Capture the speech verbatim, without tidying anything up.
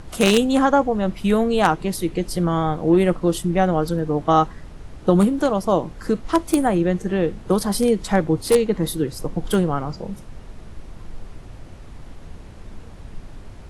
개인이 하다 보면 비용이 아낄 수 있겠지만 오히려 그걸 준비하는 와중에 너가 너무 힘들어서 그 파티나 이벤트를 너 자신이 잘 못 즐기게 될 수도 있어. 걱정이 많아서.